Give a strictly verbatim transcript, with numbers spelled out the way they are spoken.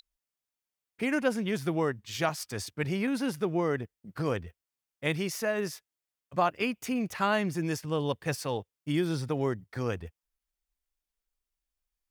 Peter doesn't use the word justice, but he uses the word good. And he says about eighteen times in this little epistle, he uses the word good.